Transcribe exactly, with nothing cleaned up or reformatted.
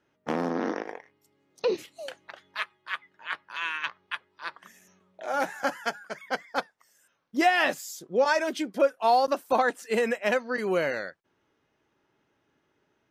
Yes! Why don't you put all the farts in everywhere?